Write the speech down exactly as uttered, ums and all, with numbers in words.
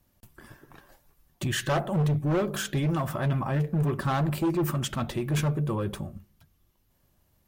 Die Stadt und die Burg stehen auf einem alten Vulkankegel von strategischer Bedeutung.